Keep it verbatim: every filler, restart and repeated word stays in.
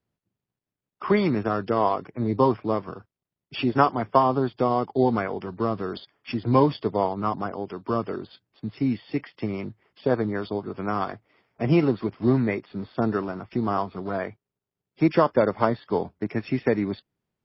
Cream is our dog, and we both love her. She's not my father's dog or my older brother's. She's most of all not my older brother's, since he's sixteen, seven years older than I, and he lives with roommates in Sunderland a few miles away. He dropped out of high school because he said he was